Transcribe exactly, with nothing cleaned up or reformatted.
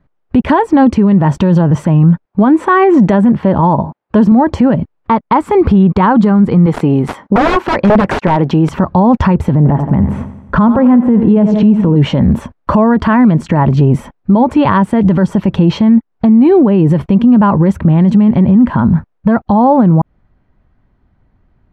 Because no two investors are the same, one size doesn't fit all. There's more to it. At S and P Dow Jones Indices, we offer index strategies for all types of investments. Comprehensive E S G solutions, core retirement strategies, multi-asset diversification, and new ways of thinking about risk management and income. They're all in one.